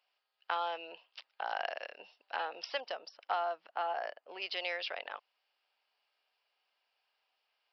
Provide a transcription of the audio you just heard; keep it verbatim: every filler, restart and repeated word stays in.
um, uh, um, symptoms of uh, Legionnaires right now.